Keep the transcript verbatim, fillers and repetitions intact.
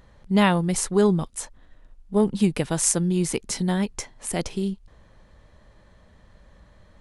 "Now, Miss Wilmot, won't you give us some music tonight?" said he.